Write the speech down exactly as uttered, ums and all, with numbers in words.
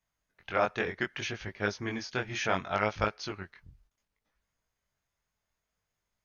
trat der ägyptische Verkehrsminister Hisham Arafat zurück.